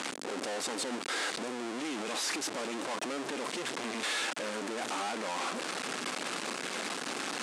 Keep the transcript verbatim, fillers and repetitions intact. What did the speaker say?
ta sånn som den lynraske sparringpartneren til Rocky. Det er da